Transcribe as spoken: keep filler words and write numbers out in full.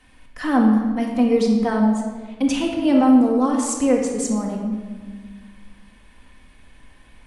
Come, my fingers and thumbs, and take me among the lost spirits this morning.